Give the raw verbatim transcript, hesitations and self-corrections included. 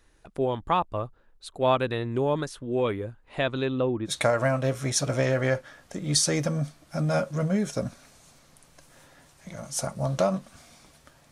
Form proper squatted an enormous warrior, heavily loaded. Just go around every sort of area that you see them and uh, remove them. There you go, that's that one done.